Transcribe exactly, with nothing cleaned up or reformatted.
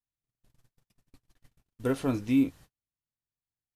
preference دي